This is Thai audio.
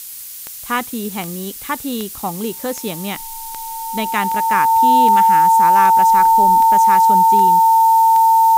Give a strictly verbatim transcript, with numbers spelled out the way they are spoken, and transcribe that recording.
ท่าทีแห่งนี้ท่าทีของหลี่เค่อเฉียงเนี่ยในการประกาศที่มหาศาลาประชาคมประชาชนจีน